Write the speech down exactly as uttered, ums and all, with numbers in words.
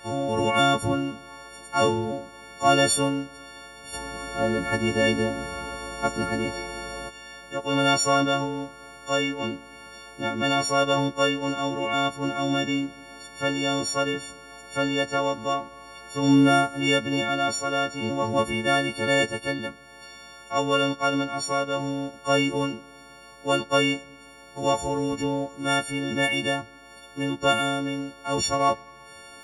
Walaupun au qalasun الحديث أيضا أصل الحديث يقول من أصابه قيء من أصابه قيء أو رعاف أو مدي فلينصرف فليتوضأ ثم ليبني على صلاته وهو في ذلك لا يتكلم. أولا قال من أصابه قيء، والقيء هو خروج ما في المعدة من طعام أو شراب